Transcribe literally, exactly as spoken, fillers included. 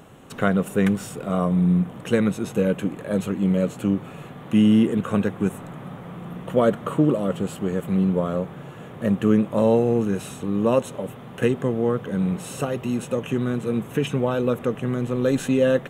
kind of things. Um, Clemens is there to answer emails, to be in contact with quite cool artists we have meanwhile, and doing all this lots of paperwork and CITES documents and Fish and Wildlife documents and LACIAC